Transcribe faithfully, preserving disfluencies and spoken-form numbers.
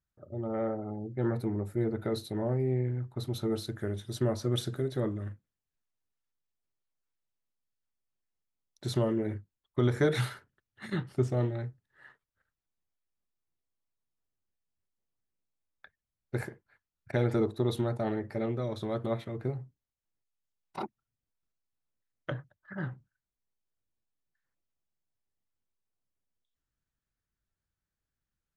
أنا جامعة المنوفية، ذكاء اصطناعي، قسم سايبر سيكيورتي. تسمع سايبر سيكيورتي ولا تسمع عنه إيه؟ كل خير. تسمع عنه إيه؟ تخ- تخيل أنت دكتور وسمعت عن الكلام ده وسمعتنا وحشة أو كده.